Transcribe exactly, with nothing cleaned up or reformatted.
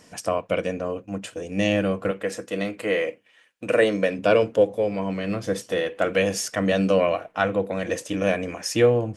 estaba perdiendo mucho dinero. Creo que se tienen que reinventar un poco, más o menos, este, tal vez cambiando a- algo con el estilo de animación,